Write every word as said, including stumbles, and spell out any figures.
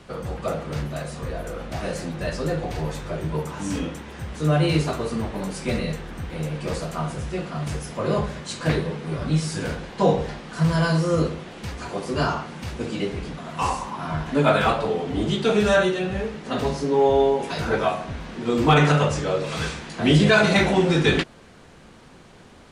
ここからくるみ体操をやる、休み体操でここをしっかり動かす、うん、つまり鎖骨のこの付け根、えー、強鎖関節という関節、これをしっかり動くようにすると必ず鎖骨が浮き出てきます。あ、なんかね、あと右と左でね、鎖骨のなんか生まれ方違うとかね、右側にへこんでて